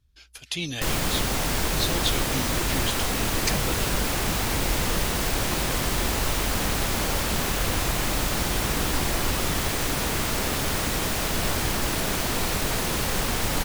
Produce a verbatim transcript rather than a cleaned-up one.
For teenagers, it has also been produced in Canada.